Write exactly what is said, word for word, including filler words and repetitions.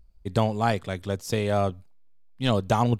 they don't like. Like, let's say, uh, you know, Donald